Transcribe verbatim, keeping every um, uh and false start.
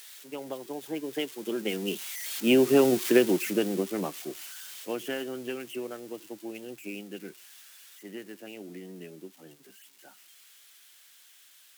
국영방송 서희고사의 보도를 내용이 이후 회원국들에 노출되는 것을 막고 러시아의 전쟁을 지원하는 것으로 보이는 개인들을 제재 대상에 올리는 내용도 반영됐습니다.